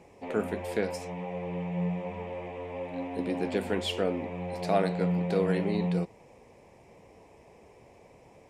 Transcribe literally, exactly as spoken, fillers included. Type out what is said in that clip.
perfect fifth. Maybe the difference from the tonic of do, re, mi, do.